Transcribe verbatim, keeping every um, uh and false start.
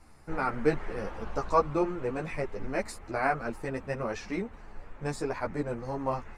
مع بدء التقدم لمنحة الميكس لعام ألفين واتنين وعشرين. الناس اللي حابين ان هم